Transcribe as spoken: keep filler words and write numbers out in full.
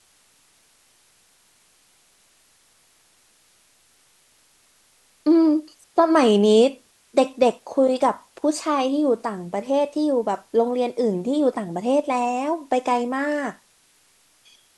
อืมสมัยนี้เด็กๆคุยกับผู้ชายที่อยู่ต่างประเทศที่อยู่แบบโรงเรียนอื่นที่อยู่ต่างประเทศแล้วไปไกลมาก